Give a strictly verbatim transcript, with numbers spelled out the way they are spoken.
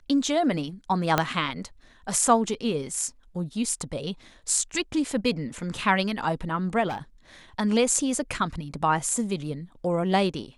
In Germany, on the other hand, a soldier is, or used to be, strictly forbidden from carrying an open umbrella, unless he is accompanied by a civilian or a lady.